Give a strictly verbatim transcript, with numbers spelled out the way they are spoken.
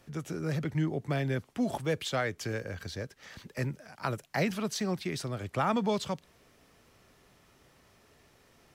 Dat, dat heb ik nu op mijn uh, Poeg-website uh, gezet. En aan het eind van het singeltje is dan een reclameboodschap.